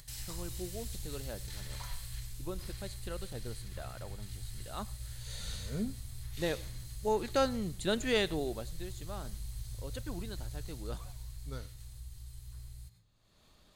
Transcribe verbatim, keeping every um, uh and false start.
평을 보고 선택을 해야지 하네요. 이번 백팔십칠화도 잘 들었습니다 라고 남기셨습니다. 네, 네, 뭐 일단 지난주에도 말씀드렸지만 어차피 우리는 다 살 테고요. 네.